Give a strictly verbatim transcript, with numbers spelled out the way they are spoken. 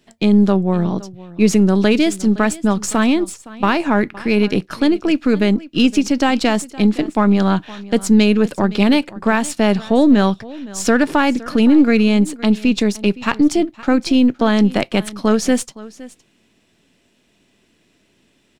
in the world. Using the latest in breast milk science, ByHeart created a clinically proven, easy-to-digest infant formula that's made with organic, grass-fed whole milk, certified clean ingredients, and features a patented protein blend that gets closest